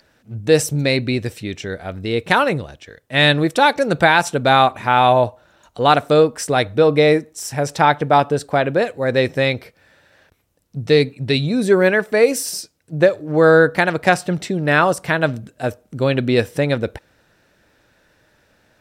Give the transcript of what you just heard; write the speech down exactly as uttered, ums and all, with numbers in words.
This may be the future of the accounting ledger. And we've talked in the past about how a lot of folks like Bill Gates has talked about this quite a bit, where they think the the user interface that we're kind of accustomed to now is kind of a, going to be a thing of the past.